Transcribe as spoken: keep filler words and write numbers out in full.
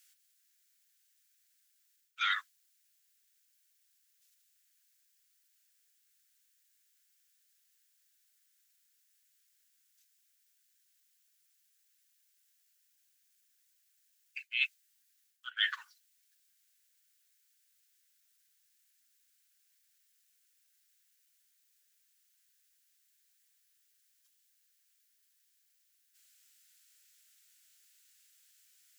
Claro. Ujú. Qué rico.